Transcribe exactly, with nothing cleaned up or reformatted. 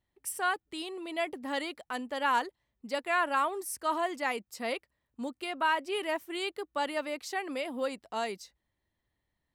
सँ तीन मिनट धरिक अन्तराल, जकरा 'राउंड्स' कहल जाइत छैक, मुक्केबाजी रेफरीक पर्यवेक्षणमे होइत अछि।